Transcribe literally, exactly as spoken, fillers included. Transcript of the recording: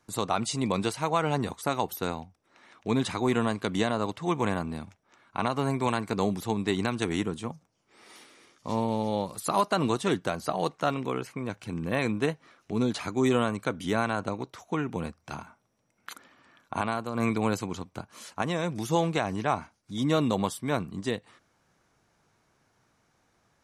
그래서 남친이 먼저 사과를 한 역사가 없어요. 오늘 자고 일어나니까 미안하다고 톡을 보내놨네요. 안 하던 행동을 하니까 너무 무서운데 이 남자 왜 이러죠? 어, 싸웠다는 거죠, 일단. 싸웠다는 걸 생략했네. 근데 오늘 자고 일어나니까 미안하다고 톡을 보냈다. 안 하던 행동을 해서 무섭다. 아니요, 무서운 게 아니라 이 년 넘었으면 이제